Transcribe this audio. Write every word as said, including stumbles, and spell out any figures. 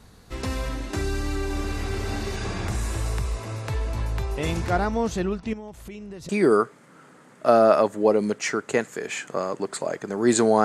Encaramos el último fin de semana. Here uh, of what a mature kentfish uh, looks like, and the reason why